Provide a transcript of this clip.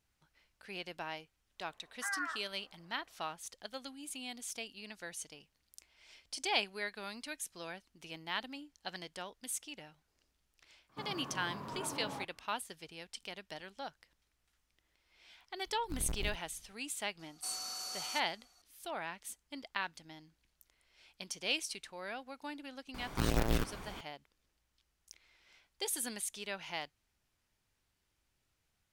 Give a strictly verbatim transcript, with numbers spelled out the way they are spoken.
created by Doctor Kristen Healy and Matt Faust of the Louisiana State University. Today we're going to explore the anatomy of an adult mosquito. At any time, please feel free to pause the video to get a better look. An adult mosquito has three segments: the head, thorax, and abdomen. In today's tutorial, we're going to be looking at the structures of the head. This is a mosquito head.